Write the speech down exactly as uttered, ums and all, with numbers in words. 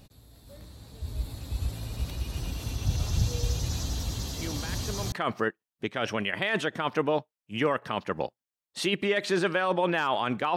Maximum comfort, because when your hands are comfortable, you're comfortable. C P X is available now on golf